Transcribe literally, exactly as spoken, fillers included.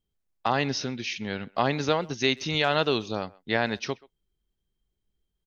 Aynısını düşünüyorum. Aynı zamanda zeytinyağına da uzağım. Yani çok